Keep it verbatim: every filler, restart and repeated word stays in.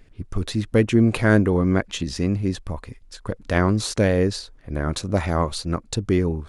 He put his bedroom candle and matches in his pocket, crept downstairs and out of the house and up to Bill's.